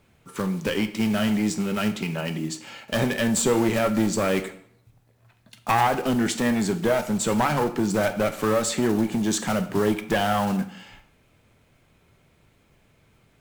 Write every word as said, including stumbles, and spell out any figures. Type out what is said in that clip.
from the eighteen nineties and the nineteen nineties. And, and so we have these like odd understandings of death. And so my hope is that, that for us here, we can just kind of break down